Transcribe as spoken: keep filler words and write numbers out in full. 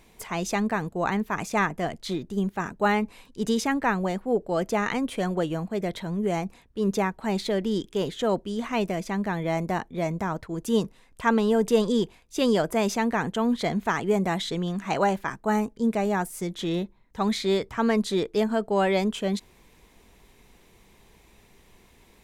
裁香港国安法下的指定法官，以及香港维护国家安全委员会的成员，并加快设立给受逼害的香港人的人道途径。他们又建议，现有在香港终审法院的十名海外法官应该要辞职。同时，他们指联合国人权